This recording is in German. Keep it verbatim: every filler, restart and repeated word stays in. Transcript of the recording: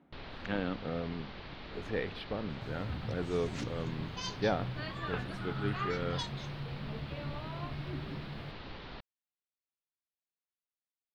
Ja, ja. Ähm, ist ja echt spannend, ja. Also, ähm, ja, das ist wirklich, äh